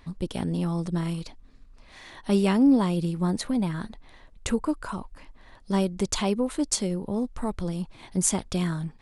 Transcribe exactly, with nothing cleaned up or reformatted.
began the old maid. "A young lady once went out, took a cock, laid the table for two all properly, and sat down.